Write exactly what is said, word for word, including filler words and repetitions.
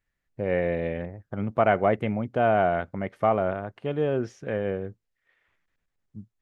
É, ali no Paraguai tem muita, como é que fala? Aqueles, é,